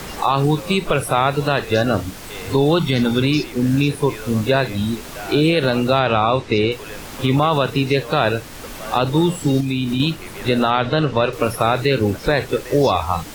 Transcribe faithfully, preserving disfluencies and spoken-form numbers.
आहूति प्रसाद का जन्म दो जनवरी उन्नीस सौ अठवंजा की ए रंगा राव ते हिमावती के घर अदुसुमिली जनार्दन वर प्रसाद के रूप में हुआ।